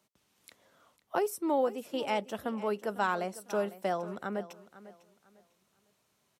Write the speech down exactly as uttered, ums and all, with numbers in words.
Oes modd i chi edrych yn fwy gofalus drwy'r ffilm am y tro nesaf?